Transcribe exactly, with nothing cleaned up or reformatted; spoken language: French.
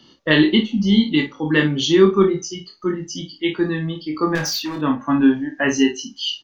Elle étudie les problèmes géopolitiques, politiques, économiques et commerciaux d'un point de vue asiatique.